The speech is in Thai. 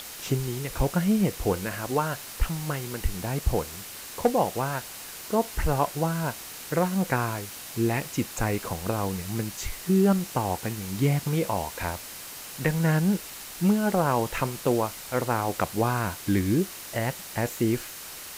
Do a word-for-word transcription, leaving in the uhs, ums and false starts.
ชิ้นนี้เนี่ยเขาก็ให้เหตุผลนะครับว่าทำไมมันถึงได้ผลเขาบอกว่าก็เพราะว่าร่างกายและจิตใจของเราเนี่ยมันเชื่อมต่อกันอย่างแยกไม่ออกครับดังนั้นเมื่อเราทำตัวราวกับว่าหรือ act as if